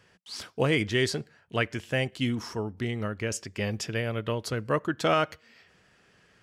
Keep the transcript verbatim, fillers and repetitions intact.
Well, hey, Jason, I'd like to thank you for being our guest again today on Adult Side Broker Talk.